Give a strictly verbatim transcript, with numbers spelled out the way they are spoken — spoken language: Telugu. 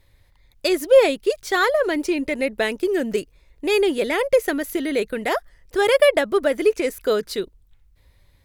ఎస్బిఐకి చాలా మంచి ఇంటర్నెట్ బ్యాంకింగ్ ఉంది. నేను ఎలాంటి సమస్యలు లేకుండా త్వరగా డబ్బు బదిలీ చేసుకోవచ్చు.